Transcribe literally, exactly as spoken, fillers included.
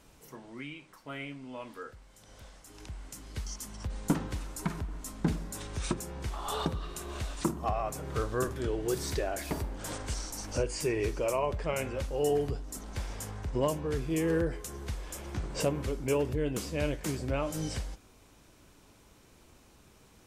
for reclaimed lumber. Ah, the proverbial wood stash. Let's see, got all kinds of old lumber here. Some of it milled here in the Santa Cruz Mountains.